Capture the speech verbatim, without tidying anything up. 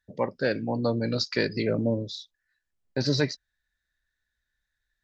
parte del mundo, a menos que, digamos, esos